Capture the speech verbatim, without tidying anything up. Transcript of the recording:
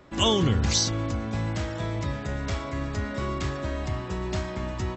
owners.